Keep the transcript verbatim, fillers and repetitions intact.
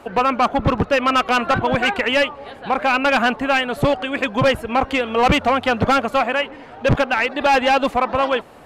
badan baa ku burburtay mana qaan dabka wixii kiciyay marka annaga hantida in suuqi wixii gubays markii laba iyo toban kan dukaanka soo xiray dhibka dhacay dhib aad iyo aad u fara badan way